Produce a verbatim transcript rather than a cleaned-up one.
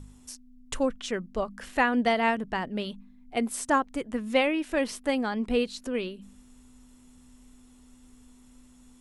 torture book found that out about me and stopped it the very first thing on page three.